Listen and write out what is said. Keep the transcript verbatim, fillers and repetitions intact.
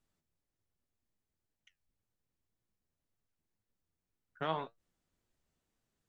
让